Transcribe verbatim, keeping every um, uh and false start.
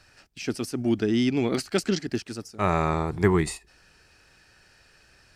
що це все буде. І ну, розкажи трішки за це. А, дивись.